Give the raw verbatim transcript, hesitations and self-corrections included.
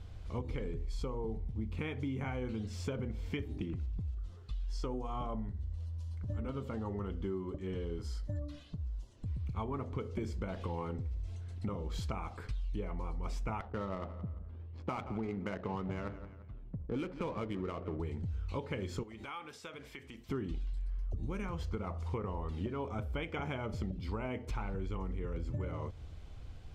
Okay, so we can't be higher than seven fifty. So um, another thing I want to do is I want to put this back on. No, stock. Yeah, my, my stock, uh, stock wing back on there. It looks so ugly without the wing. Okay, so we down to seven fifty-three. What else did I put on? You know, I think I have some drag tires on here as well.